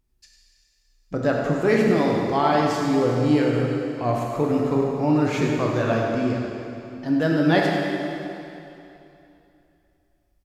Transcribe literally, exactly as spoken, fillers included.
But that provisional buys you a year of quote-unquote ownership of that idea. And then the next